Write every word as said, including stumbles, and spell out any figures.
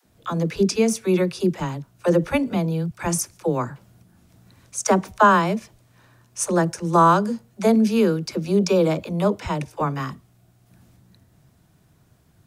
on the P T S Reader keypad. For the print menu, press four. Step five, select Log, then View to view data in Notepad format.